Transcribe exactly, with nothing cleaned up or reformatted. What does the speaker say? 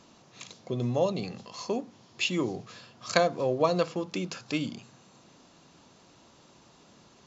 Good morning. Hope you have a wonderful day today.